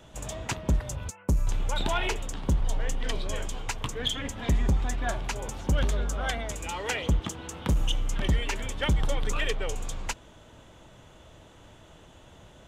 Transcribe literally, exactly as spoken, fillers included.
Back body. Thank you. Good face, man. Just like that. Switch. Right hand. All right. If you, if you jump, you told him to get it though.